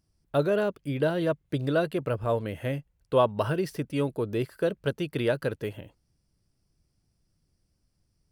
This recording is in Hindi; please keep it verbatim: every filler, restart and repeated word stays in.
अगर आप इड़ा या पिंगला के प्रभाव में हैं, तो आप बाहरी स्थितियों को देखकर प्रतिक्रिया करते हैं।